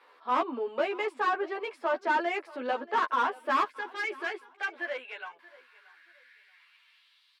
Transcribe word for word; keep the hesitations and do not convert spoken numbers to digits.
हम मुंबई में सार्वजनिक शौचालयक सुलभता आ साफ सफाई से स्तब्ध रहि गेलहुं।